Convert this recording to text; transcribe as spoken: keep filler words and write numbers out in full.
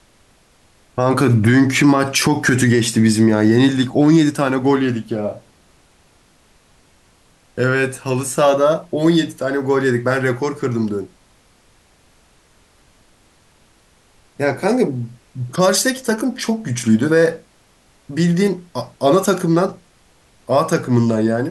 Kanka dünkü maç çok kötü geçti bizim ya. Yenildik. on yedi tane gol yedik ya. Evet, halı sahada on yedi tane gol yedik. Ben rekor kırdım dün. Ya kanka, karşıdaki takım çok güçlüydü ve bildiğin a- ana takımdan, A takımından yani